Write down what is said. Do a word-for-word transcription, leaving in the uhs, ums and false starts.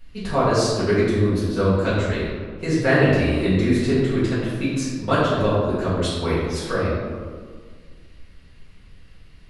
He taught us stability towards his own country. His vanity induced him to attempt feats much above the cumbersome weight of his frame.